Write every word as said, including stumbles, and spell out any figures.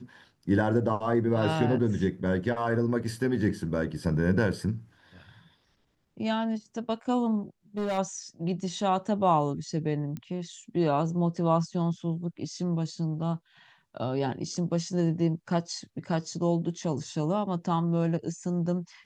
İleride daha iyi bir versiyona Evet. dönecek. Belki ayrılmak istemeyeceksin belki sen de ne dersin? Yani işte bakalım, biraz gidişata bağlı bir şey benimki. Şu Biraz motivasyonsuzluk işin başında. Ee, Yani işin başında dediğim kaç birkaç yıl oldu çalışalı, ama tam böyle ısındım.